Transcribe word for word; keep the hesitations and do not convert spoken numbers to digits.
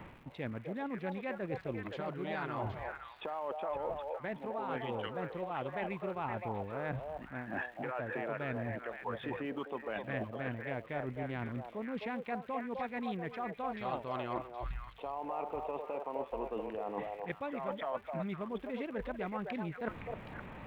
insieme a Giuliano Giannichedda che saluto. Ciao Giuliano. Ciao, ciao. Ben trovato, ben trovato, ben ritrovato. Eh? Eh, grazie, tutto bene? Sì, sì, tutto bene. Bene, bene, caro Giuliano. Con noi c'è anche Antonio Paganin. Ciao Antonio. Ciao Antonio. Ciao Marco, ciao Stefano, saluto Giuliano. E poi ciao, mi, fa, ciao, ciao. mi fa molto piacere perché abbiamo anche il mister